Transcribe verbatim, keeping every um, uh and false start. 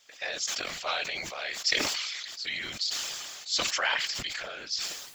as dividing by two. So you'd subtract because